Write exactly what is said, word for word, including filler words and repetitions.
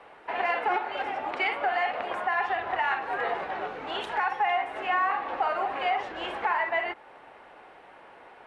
Pracownik z dwudziestoletnim stażem pracy. Niska pensja to również niska emerytura.